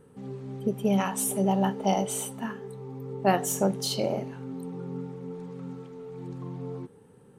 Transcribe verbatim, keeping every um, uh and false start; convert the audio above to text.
ti tirasse dalla testa verso il cielo.